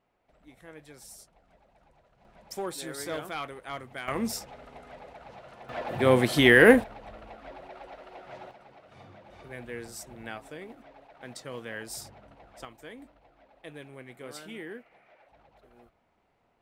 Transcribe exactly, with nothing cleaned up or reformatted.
you kind of just force there yourself out of out of bounds. Go over here, and then there's nothing until there's something, and then when it goes Run. here,